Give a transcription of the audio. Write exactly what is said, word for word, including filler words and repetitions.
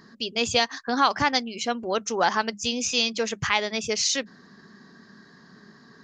比那些很好看的女生博主啊，她们精心就是拍的那些视频。